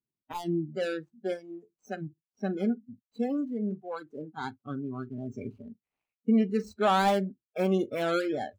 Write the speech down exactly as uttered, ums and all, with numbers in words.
And there's been some some in, change in the board's impact on the organization. Can you describe any areas